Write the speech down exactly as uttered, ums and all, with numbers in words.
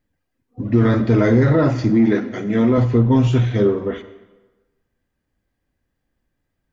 Durante la Guerra Civil Española fue consejero regional.